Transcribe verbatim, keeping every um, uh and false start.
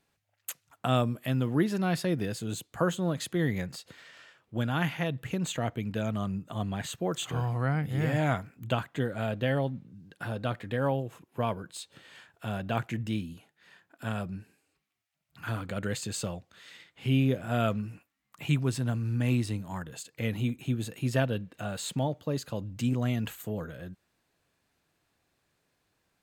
Um, and the reason I say this is personal experience. When I had pinstriping done on, on my Sportster, all right, yeah, yeah Doctor Uh, Daryl, uh, Doctor Daryl Roberts, uh, Doctor D, um, oh, God rest his soul. He um, he was an amazing artist, and he he was he's at a, a small place called D-Land, Florida.